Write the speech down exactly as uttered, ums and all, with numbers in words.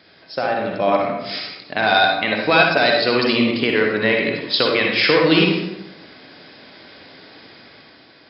side and the bottom. Uh, and the flat side is always the indicator of the negative. So again, short lead,